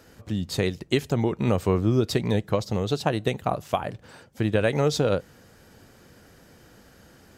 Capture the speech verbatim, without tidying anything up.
blive talt efter munden og få at vide, at tingene ikke koster noget, så tager de i den grad fejl. Fordi der er der ikke noget så